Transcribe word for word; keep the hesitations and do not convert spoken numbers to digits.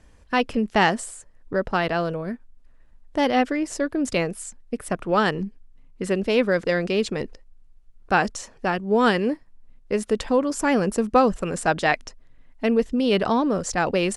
"I confess," replied Eleanor, "that every circumstance, except one, is in favor of their engagement, but that one is the total silence of both on the subject, and with me it almost outweighs